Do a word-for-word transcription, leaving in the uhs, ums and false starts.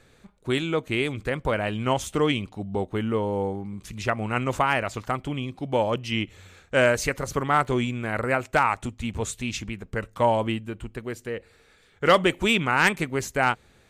quello che un tempo era il nostro incubo, quello diciamo un anno fa era soltanto un incubo, oggi eh, si è trasformato in realtà, tutti i posticipi per Covid, tutte queste robe qui, ma anche questa